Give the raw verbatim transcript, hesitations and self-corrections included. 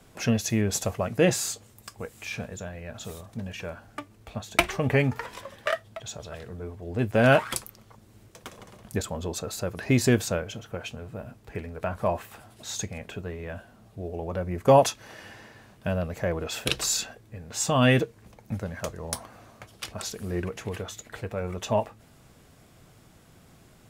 opportunity to use stuff like this, which is a uh, sort of miniature plastic trunking. Just has a removable lid there. This one's also self-adhesive, so it's just a question of uh, peeling the back off, sticking it to the uh, wall or whatever you've got, and then the cable just fits inside. And then you have your plastic lid, which will just clip over the top.